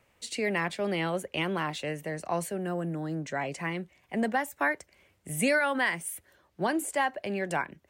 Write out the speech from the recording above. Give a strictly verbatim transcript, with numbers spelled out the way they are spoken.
to your natural nails and lashes. There's also no annoying dry time. And the best part, zero mess. One step and you're done.